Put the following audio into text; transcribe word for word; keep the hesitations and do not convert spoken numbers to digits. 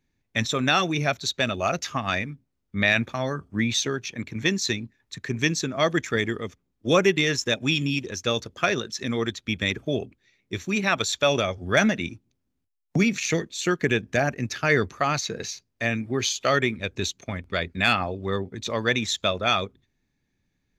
And so now we have to spend a lot of time, manpower, research, and convincing to convince an arbitrator of what it is that we need as Delta pilots in order to be made whole. If we have a spelled out remedy, we've short-circuited that entire process, and we're starting at this point right now where it's already spelled out.